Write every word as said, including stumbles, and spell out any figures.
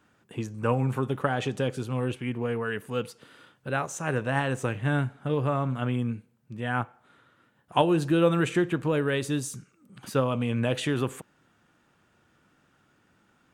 He's known for the crash at Texas Motor Speedway where he flips. But outside of that, it's like, huh, ho-hum. I mean, yeah. Always good on the restrictor plate races. So, I mean, next year's a...